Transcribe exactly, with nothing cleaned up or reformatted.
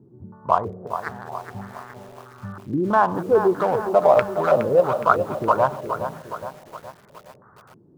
Vi människor vi kan ofta bara spola ner vårt tankeflöde.